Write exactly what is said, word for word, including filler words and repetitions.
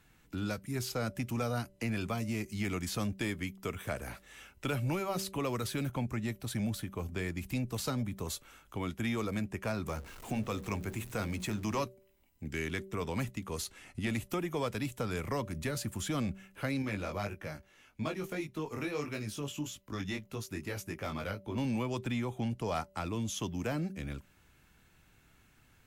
La pieza titulada En el Valle y el Horizonte, Víctor Jara. Tras nuevas colaboraciones con proyectos y músicos de distintos ámbitos, como el trío La Mente Calva, junto al trompetista Michel Durot, de Electrodomésticos, y el histórico baterista de rock, jazz y fusión, Jaime Labarca, Mario Feito reorganizó sus proyectos de jazz de cámara con un nuevo trío junto a Alonso Durán en el